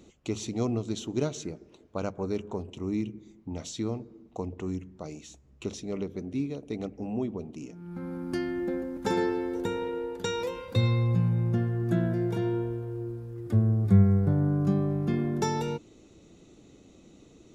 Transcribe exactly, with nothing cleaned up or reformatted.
Que el Señor nos dé su gracia para poder construir nación, construir país. Que el Señor les bendiga, tengan un muy buen día.